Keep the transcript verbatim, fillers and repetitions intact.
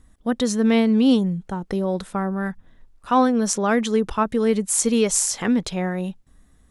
What does the man mean, thought the old farmer, calling this largely populated city a cemetery?